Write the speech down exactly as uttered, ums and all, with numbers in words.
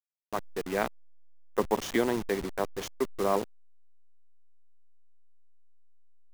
bacterià proporciona integritat estructural